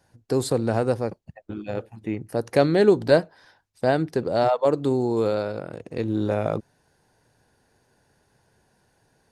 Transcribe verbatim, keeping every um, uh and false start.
توصل لهدفك من البروتين فتكمله بده. فاهم؟ تبقى برضو آه، ال